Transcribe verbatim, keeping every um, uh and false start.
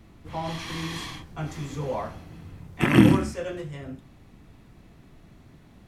palm trees unto Zoar. And the Lord said unto him,